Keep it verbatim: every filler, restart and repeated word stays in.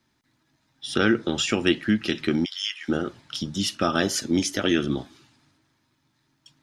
Seuls ont survécu quelques milliers d'humains qui disparaissent mystérieusement.